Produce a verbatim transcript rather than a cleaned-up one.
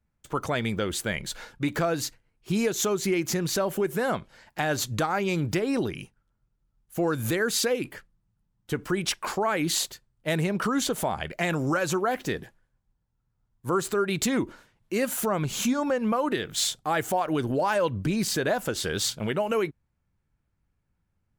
proclaiming those things because he associates himself with them as dying daily for their sake to preach Christ and him crucified and resurrected. Verse thirty-two, if from human motives I fought with wild beasts at Ephesus, and we don't know